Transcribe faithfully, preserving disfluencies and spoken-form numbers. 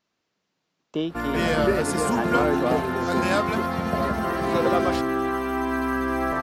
Et euh, c'est souple, agréable.